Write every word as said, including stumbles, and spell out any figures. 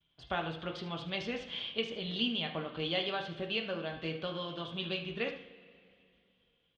para los próximos meses. Es en línea con lo que ya lleva sucediendo durante todo dos mil veintitrés.